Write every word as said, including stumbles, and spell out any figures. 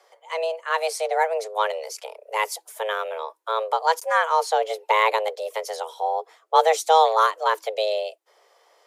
I mean, obviously, the Red Wings won in this game. That's phenomenal. Um, but let's not also just bag on the defense as a whole. While there's still a lot left to be